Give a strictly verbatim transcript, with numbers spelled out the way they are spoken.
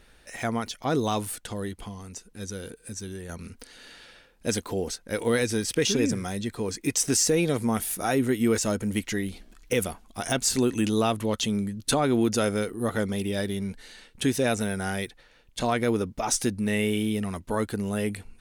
how much I love Torrey Pines as a as a um as a course, or as a, especially mm. as a major course. It's the scene of my favourite U S Open victory ever. I absolutely loved watching Tiger Woods over Rocco Mediate in two thousand eight. Tiger with a busted knee and on a broken leg,